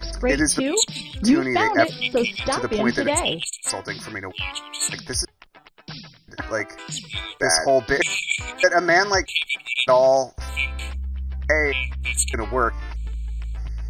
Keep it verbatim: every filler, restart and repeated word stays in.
Grade it is two? You found it, so stop to the point in today. That it's insulting for me to... Like, this is... Like, this whole bit... That a man like... all... Hey, it's gonna work.